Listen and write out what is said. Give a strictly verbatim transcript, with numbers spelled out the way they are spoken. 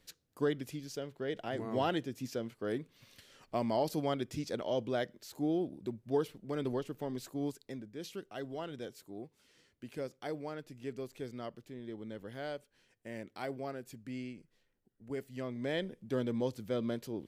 grade to teach in seventh grade. I wow. wanted to teach seventh grade. Um, I also wanted to teach at an all-black school, the worst, one of the worst performing schools in the district. I wanted that school because I wanted to give those kids an opportunity they would never have, and I wanted to be with young men during the most developmental